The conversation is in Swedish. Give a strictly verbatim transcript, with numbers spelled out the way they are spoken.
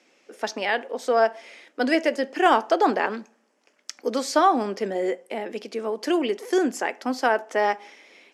fascinerad. Och så, men då vet jag att vi pratade om den. Och då sa hon till mig, eh, vilket ju var otroligt fint sagt. Hon sa att eh,